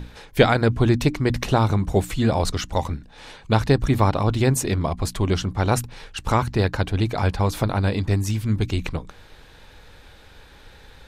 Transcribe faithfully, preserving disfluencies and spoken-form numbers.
für eine Politik mit klarem Profil ausgesprochen. Nach der Privataudienz im Apostolischen Palast sprach der Katholik Althaus von einer intensiven Begegnung.